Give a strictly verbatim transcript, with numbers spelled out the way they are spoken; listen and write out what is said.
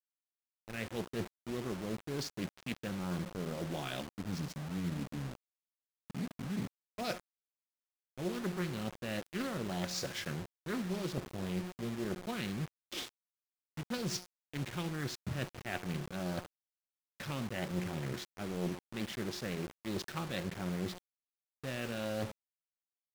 And I hope that whoever wrote this, they keep them on for a while, because it's really good. Mm-hmm. But I want to bring up that in our last session, there was a point when we were playing, because encounters kept happening, uh, combat encounters, I will make sure to say, it was combat encounters that, uh,